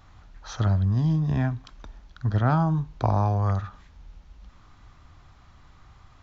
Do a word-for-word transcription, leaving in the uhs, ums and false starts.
сравнение гран пауэр